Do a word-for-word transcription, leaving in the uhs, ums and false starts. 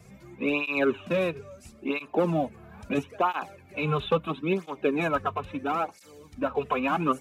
en el ser y en cómo está en nosotros mismos tener la capacidad de acompañarnos